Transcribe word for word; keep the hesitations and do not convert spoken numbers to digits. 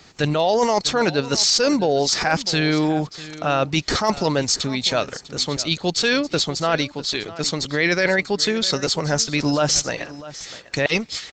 The null and alternative, the symbols have to uh, be complements to each other. This one's equal to, this one's not equal to. This one's greater than or equal to, so this one has to be less than. Okay?